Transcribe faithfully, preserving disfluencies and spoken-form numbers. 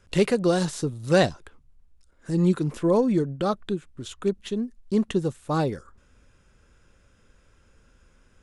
Take a glass of that, and you can throw your doctor's prescription into the fire.